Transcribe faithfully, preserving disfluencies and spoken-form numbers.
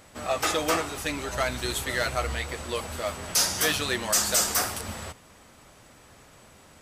Um, so one of the things we're trying to do is figure out how to make it look uh, visually more acceptable.